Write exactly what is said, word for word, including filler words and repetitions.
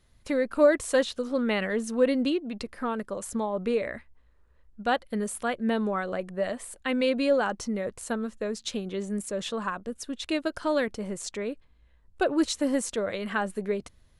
To record such little manners would indeed be to chronicle small beer. But in a slight memoir like this, I may be allowed to note some of those changes in social habits which give a color to history, but which the historian has the great